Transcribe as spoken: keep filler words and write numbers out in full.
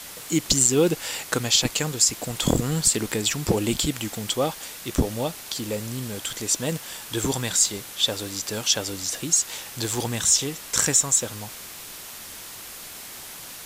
épisode. Comme à chacun de ces comptes ronds, c'est l'occasion pour l'équipe du comptoir et pour moi, qui l'anime toutes les semaines, de vous remercier, chers auditeurs, chères auditrices, de vous remercier très sincèrement.